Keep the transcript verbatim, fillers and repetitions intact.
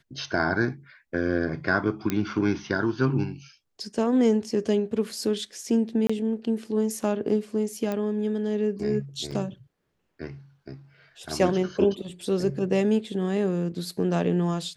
de estar, uh, acaba por influenciar os alunos. Totalmente. Eu tenho professores que sinto mesmo que influenciar, influenciaram a minha maneira de, é, de estar. É, é, é. Especialmente, pronto, as pessoas é. académicas, não é? Do secundário não acho